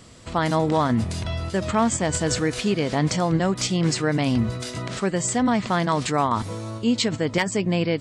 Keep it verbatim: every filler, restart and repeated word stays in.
Final one. The process is repeated until no teams remain. For the semifinal draw, each of the designated